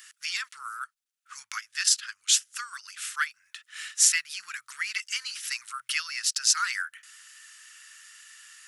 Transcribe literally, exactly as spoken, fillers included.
The Emperor, who by this time was thoroughly frightened, said he would agree to anything Vergilius desired.